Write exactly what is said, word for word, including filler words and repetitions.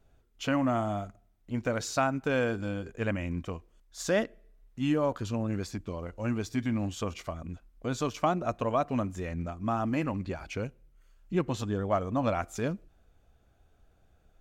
c'è un interessante eh, elemento. Se io, che sono un investitore, ho investito in un search fund, quel search fund ha trovato un'azienda, ma a me non piace, io posso dire, guarda, no grazie,